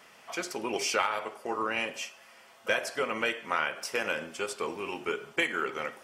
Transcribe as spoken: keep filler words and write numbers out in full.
just a little shy of a quarter inch. That's going to make my tenon just a little bit bigger than a